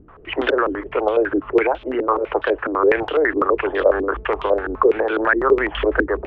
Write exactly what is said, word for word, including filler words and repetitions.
siempre lo han visto, ¿no?, desde fuera, y no nos toca estar adentro, y bueno, pues llevar esto con, con el mayor disfrute que